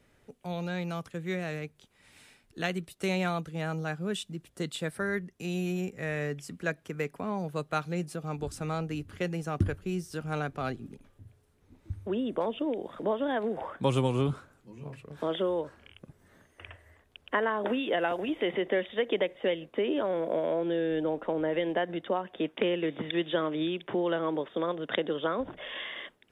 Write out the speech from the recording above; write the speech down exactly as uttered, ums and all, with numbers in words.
On a une entrevue avec la députée Andréane Larouche, députée de Shefford et euh, du Bloc québécois. On va parler du remboursement des prêts des entreprises durant la pandémie. Oui, bonjour. Bonjour à vous. Bonjour, bonjour. Bonjour. Bonjour. Alors oui, alors oui, c'est, c'est un sujet qui est d'actualité. On, on a, donc on avait une date butoir qui était le dix-huit janvier pour le remboursement du prêt d'urgence.